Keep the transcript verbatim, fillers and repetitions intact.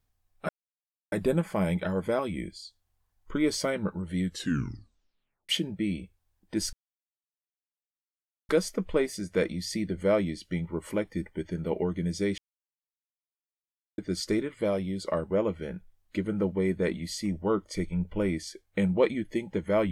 Identifying our values. Pre-assignment review two. Option B. Discuss the places that you see the values being reflected within the organization. The stated values are relevant given the way that you see work taking place and what you think the value